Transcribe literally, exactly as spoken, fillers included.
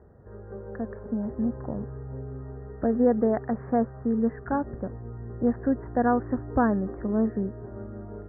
как снежный ком. Поведая о счастье лишь каплю, я суть старался в память уложить.